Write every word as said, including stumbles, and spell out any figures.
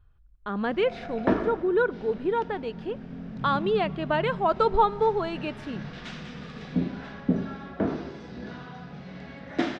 আমাদের সমুদ্রগুলোর গভীরতা দেখে আমি একেবারে হতভম্ব হয়ে গেছি।